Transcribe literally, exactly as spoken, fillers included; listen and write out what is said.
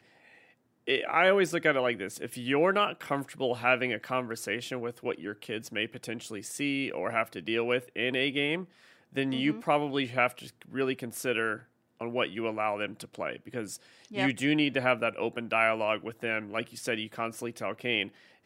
it, I always look at it like this. If you're not comfortable having a conversation with what your kids may potentially see or have to deal with in a game, then mm-hmm. you probably have to really consider on what you allow them to play, because yep. you do need to have that open dialogue with them. Like you said, you constantly tell Kane,